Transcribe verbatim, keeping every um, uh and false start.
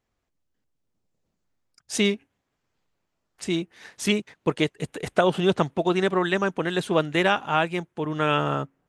Sí, sí, sí, porque est- est- Estados Unidos tampoco tiene problema en ponerle su bandera a alguien por una,